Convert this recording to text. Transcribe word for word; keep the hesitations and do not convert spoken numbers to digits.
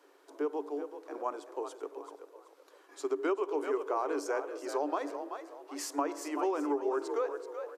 biblical and one is post-biblical. So the biblical view of God is that he's almighty. He smites evil and rewards good.